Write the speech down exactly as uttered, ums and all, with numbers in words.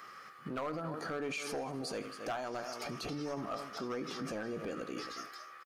Northern Kurdish forms a dialect continuum of great variability.